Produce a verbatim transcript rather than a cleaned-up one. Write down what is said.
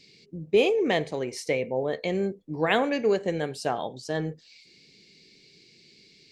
being mentally stable and grounded within themselves. And